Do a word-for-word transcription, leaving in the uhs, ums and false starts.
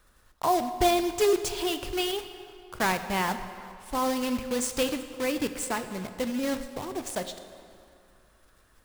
"Oh, Ben, do take me!" cried Mab, falling into a state of great excitement at the mere thought of such